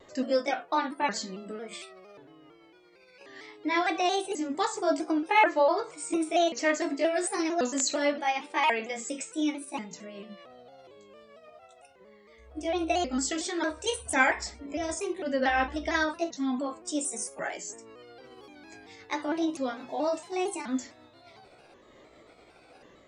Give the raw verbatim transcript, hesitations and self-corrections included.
to build their own version in Bruges. Nowadays, it's impossible to compare both, since the Church of Jerusalem was destroyed by a fire in the sixteenth century. During the construction of this church, they also included a replica of the tomb of Jesus Christ. According to an old legend,